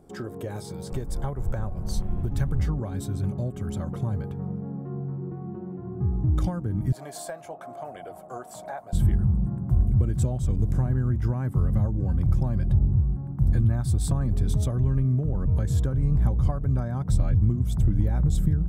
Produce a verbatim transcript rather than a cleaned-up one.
The mixture of gases gets out of balance. The temperature rises and alters our climate. Carbon is an essential component of Earth's atmosphere, but it's also the primary driver of our warming climate. And NASA scientists are learning more by studying how carbon dioxide moves through the atmosphere